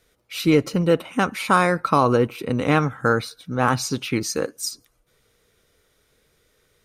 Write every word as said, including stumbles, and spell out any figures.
She attended Hampshire College in Amherst, Massachusetts.